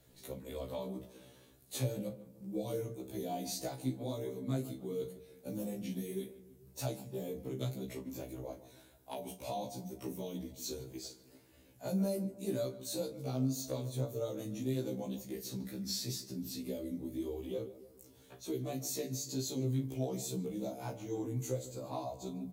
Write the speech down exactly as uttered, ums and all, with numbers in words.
company. Like I would turn up, wire up the P A, stack it, wire it up, make it work, and then engineer it, take it down, put it back in the truck and take it away. I was part of the provided service. And then, you know, certain bands started to have their own engineer. They wanted to get some consistency going with the audio. So it made sense to sort of employ somebody that had your interest at heart. And